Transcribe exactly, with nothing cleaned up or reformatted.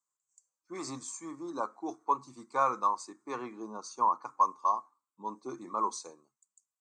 Puis il suivit la cour pontificale dans ses pérégrinations à Carpentras, Monteux et Malaucène.